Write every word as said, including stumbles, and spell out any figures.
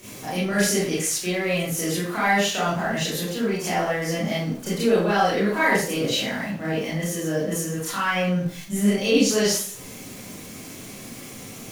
uh, immersive experiences requires strong partnerships with your retailers, and, and to do it well, it requires data sharing, right? And this is a this is a time, this is an ageless